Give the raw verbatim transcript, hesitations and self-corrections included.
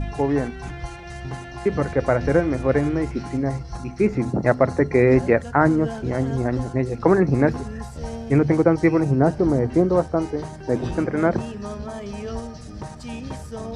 O bien, sí, porque para ser el mejor en una disciplina es difícil, y aparte que es llevar años y años y años en ella, es como en el gimnasio. Yo no tengo tanto tiempo en el gimnasio, me defiendo bastante, me gusta entrenar,